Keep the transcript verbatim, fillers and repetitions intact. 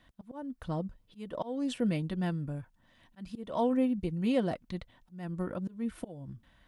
Of one club he had always remained a member, and he had already been re-elected a member of the Reform,